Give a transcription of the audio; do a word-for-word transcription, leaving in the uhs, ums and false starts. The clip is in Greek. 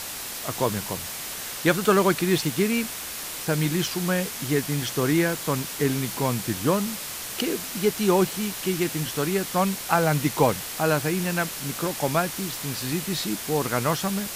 Ακόμη, ακόμη. Γι' αυτό το λόγο, κυρίες και κύριοι, θα μιλήσουμε για την ιστορία των ελληνικών τυριών και γιατί όχι και για την ιστορία των αλλαντικών. Αλλά θα είναι ένα μικρό κομμάτι στην συζήτηση που οργανώσαμε